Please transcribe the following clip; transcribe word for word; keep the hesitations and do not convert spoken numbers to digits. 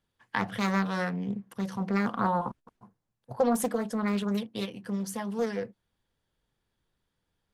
Après avoir, hem, pour être en plein en pour commencer correctement la journée et que mon cerveau, heu